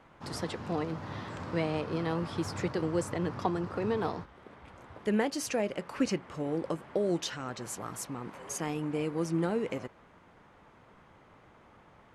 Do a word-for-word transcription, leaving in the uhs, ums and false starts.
To such a point where, you know, he's treated worse than a common criminal. The magistrate acquitted Paul of all charges last month, saying there was no evidence